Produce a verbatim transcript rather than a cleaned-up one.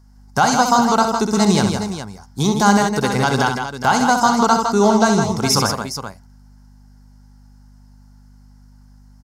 ダイワファンドラッププレミアムやインターネットで手軽なダイワファンドラップオンラインを取り揃え